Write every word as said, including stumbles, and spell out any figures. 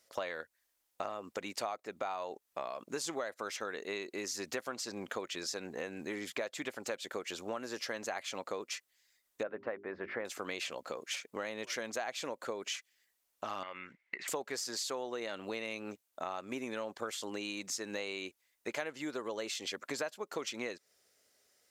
player. Um, but he talked about, um, this is where I first heard it, is the difference in coaches. And, and you've got two different types of coaches. One is a transactional coach. The other type is a transformational coach, right? And a transactional coach um, focuses solely on winning, uh, meeting their own personal needs, and they, they kind of view the relationship, because that's what coaching is.